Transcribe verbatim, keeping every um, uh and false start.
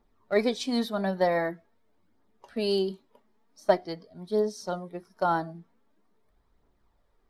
or you could choose one of their pre-selected images. So I'm going to click on